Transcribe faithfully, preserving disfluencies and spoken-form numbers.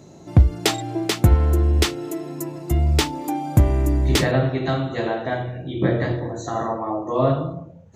Di dalam kita menjalankan ibadah puasa Ramadan,